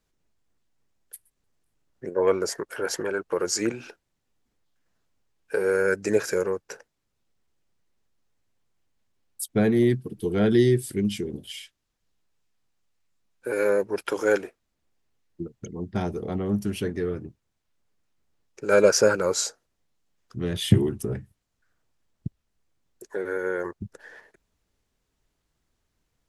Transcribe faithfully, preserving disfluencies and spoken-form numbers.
اللغة الاسم- الرسمية للبرازيل. آه، اديني اختيارات. اسباني، برتغالي، فرنش، وانجلش. آه، برتغالي. لا، انا قلت هت- انا قلت مش هتجيبها دي. لا لا، سهلة أصلا. ماشي، قول طيب. آه،